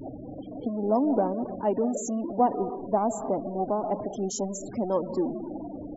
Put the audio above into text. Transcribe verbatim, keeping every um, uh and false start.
In the long run, I don't see what it does that mobile applications cannot do.